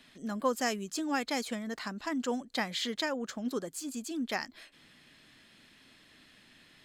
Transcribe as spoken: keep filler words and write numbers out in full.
能够在与境外债权人的谈判中展示债务重组的积极进展。